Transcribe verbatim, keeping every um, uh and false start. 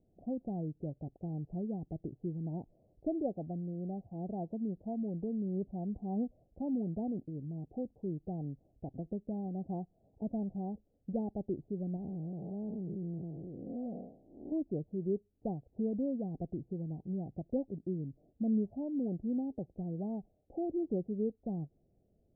เข้าใจเกี่ยวกับการใช้ยาปฏิชีวนะเช่นเดียวกับวันนี้นะคะเราก็มีข้อมูลเรื่องนี้พร้อมทั้งข้อมูลด้านอื่นๆมาพูดคุยกันกับดร.แก้วนะคะอาจารย์คะยาปฏิชีวนะผู้เสียชีวิตจากเชื้อด้วยยาปฏิชีวนะเนี่ยกับโรคอื่นๆมันมีข้อมูลที่น่าตกใจว่าผู้ที่เสียชีวิตจาก